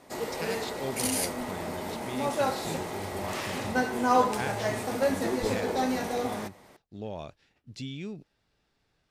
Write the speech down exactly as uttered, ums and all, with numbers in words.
Tax overhaul plan that is being considered in Washington. Na ogół taka jest tendencja. Pierwsze pytanie do law. Do you